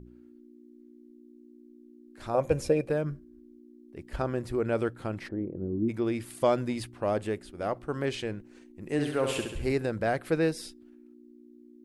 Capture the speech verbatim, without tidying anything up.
compensate them. They come into another country and illegally fund these projects without permission, and Israel should pay them back for this.